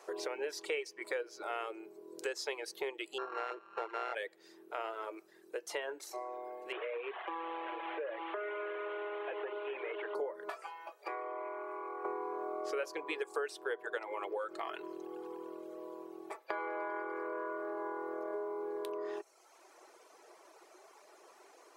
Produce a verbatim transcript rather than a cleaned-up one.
So in this case, because um, this thing is tuned to E chromatic, um, the tenth, the eighth, and the sixth, that's an E major chord. So that's going to be the first grip you're going to want to work on.